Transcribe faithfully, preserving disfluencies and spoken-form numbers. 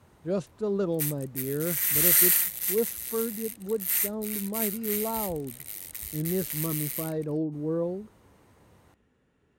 Just a little, my dear, but if it whispered, it would sound mighty loud in this mummified old world.